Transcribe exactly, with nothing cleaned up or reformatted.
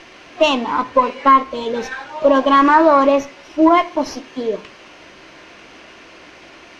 tema por parte de los programadores fue positiva.